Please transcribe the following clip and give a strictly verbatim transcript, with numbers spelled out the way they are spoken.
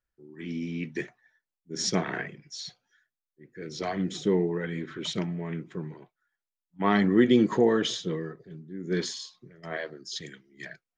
read the signs, because I'm still ready for someone from a mind reading course or can do this, and I haven't seen them yet.